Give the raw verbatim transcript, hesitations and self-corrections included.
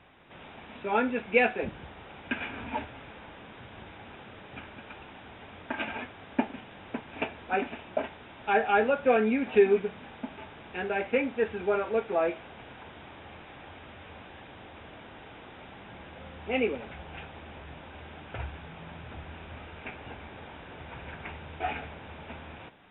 So I'm just guessing. I, I, I looked on YouTube, and I think this is what it looked like. Anyway.